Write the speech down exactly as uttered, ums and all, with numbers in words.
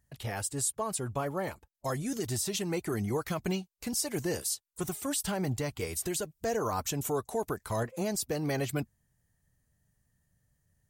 Podcast is sponsored by Ramp. Are you the decision maker in your company? Consider this. For the first time in decades, there's a better option for a corporate card and spend management.